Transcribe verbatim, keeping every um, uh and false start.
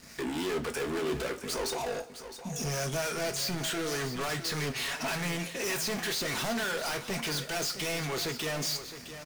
in a year, but they really dug themselves a hole. Yeah, that, that seems really right to me. I mean, it's interesting. Hunter, I think his best game was against